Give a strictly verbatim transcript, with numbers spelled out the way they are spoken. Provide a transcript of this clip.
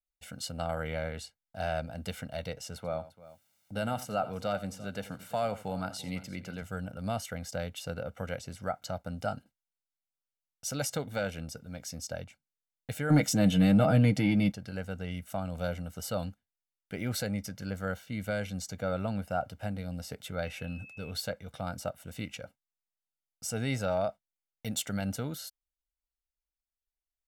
different scenarios, um, and different edits as well. Then after that, we'll dive into the different file formats you need to be delivering at the mastering stage so that a project is wrapped up and done. So let's talk versions at the mixing stage. If you're a mixing engineer, not only do you need to deliver the final version of the song, but you also need to deliver a few versions to go along with that depending on the situation that will set your clients up for the future. So these are instrumentals,